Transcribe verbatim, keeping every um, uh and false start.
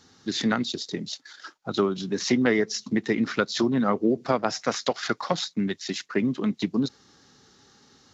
des Finanzsystems. Also das sehen wir jetzt mit der Inflation in Europa, was das doch für Kosten mit sich bringt. Und die Bundes